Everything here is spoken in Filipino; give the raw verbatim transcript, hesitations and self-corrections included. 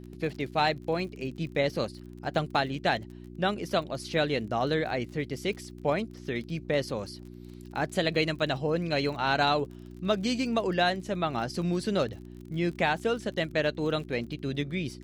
fifty-five point eight zero pesos at ang palitan ng isang Australian dollar ay thirty-six point three zero pesos. At sa lagay ng panahon ngayong araw, magiging maulan sa mga sumusunod. Newcastle sa temperaturang twenty-two degrees,